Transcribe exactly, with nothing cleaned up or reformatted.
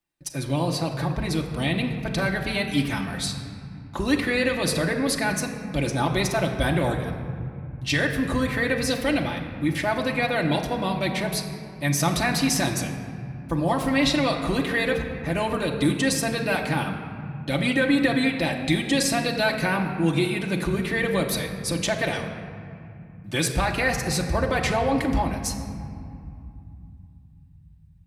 as well as help companies with branding, photography, and e-commerce. Cooley Creative was started in Wisconsin, but is now based out of Bend, Oregon. Jared from Cooley Creative is a friend of mine. We've traveled together on multiple mountain bike trips, and sometimes he sends it. For more information about Cooley Creative, head over to dude just send it dot com. w w w dot dude just send it dot com will get you to the Cooley Creative website, so check it out. This podcast is supported by Trail One Components.